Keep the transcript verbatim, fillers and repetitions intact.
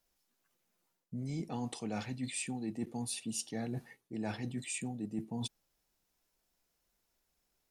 Ni entre la réduction des dépenses fiscales et la réduction des dépenses publiques.